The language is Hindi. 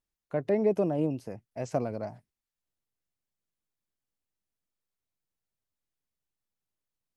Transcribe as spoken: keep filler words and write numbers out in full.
कटेंगे तो नहीं उनसे, ऐसा लग रहा है।